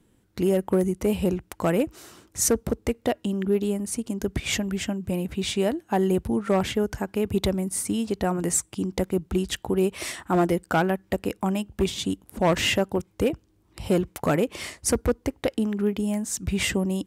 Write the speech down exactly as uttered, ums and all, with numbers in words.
Clear করে দিতে help করে। সো প্রত্যেকটা ইনগ্রেডিয়েন্টসই কিন্তু ভীষণ ভীষণ বেনিফিশিয়াল। আর লেবুর রসেও থাকে ভিটামিন সি, যেটা আমাদের স্কিনটাকে ব্লিচ করে আমাদের কালারটাকে অনেক বেশি ফর্সা করতে হেল্প করে। সো প্রত্যেকটা ইনগ্রেডিয়েন্টস ভীষণই